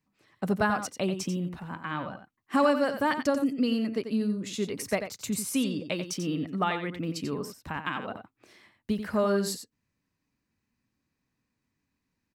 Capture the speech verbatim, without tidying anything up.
of about eighteen per hour. However, that doesn't mean that you should expect to see eighteen Lyrid meteors per hour, because